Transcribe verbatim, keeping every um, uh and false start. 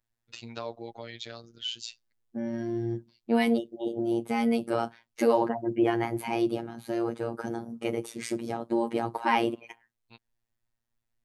听到过关于这样子的事情。嗯，因为你你你在那个这个我感觉比较难猜一点嘛，所以我就可能给的提示比较多，比较快一点。